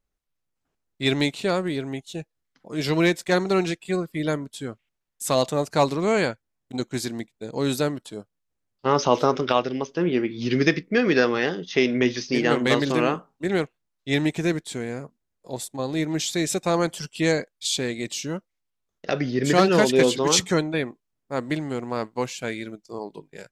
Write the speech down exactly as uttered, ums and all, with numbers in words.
yirmi iki abi, yirmi iki. O Cumhuriyet gelmeden önceki yıl fiilen bitiyor. Saltanat kaldırılıyor ya bin dokuz yüz yirmi ikide. O yüzden bitiyor. Ha, saltanatın kaldırılması değil mi? yirmi yirmide bitmiyor muydu ama ya? Şeyin meclisin Bilmiyorum, ilanından benim bildiğim sonra. bilmiyorum. yirmi ikide bitiyor ya. Osmanlı yirmi üçte ise tamamen Türkiye şeye geçiyor. Ya bir Şu yirmide an ne kaç oluyor o kaç? zaman? üç iki öndeyim. Ha, bilmiyorum abi. Boş ver yirmiden olduğunu ya.